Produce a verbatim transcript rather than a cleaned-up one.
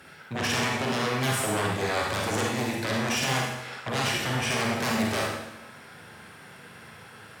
Most mondom, hogy ne fogadj el. Tehát ez egy egyik tanulság, a másik tanulság, amit említett,